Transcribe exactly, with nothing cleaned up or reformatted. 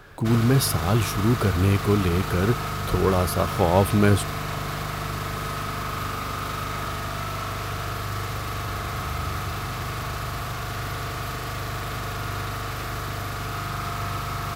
school میں سال شروع کرنے کو لے کر تھوڑا سا خوف محسوس